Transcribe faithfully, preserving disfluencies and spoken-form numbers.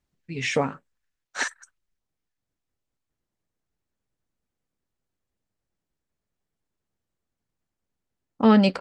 可以刷。哦，你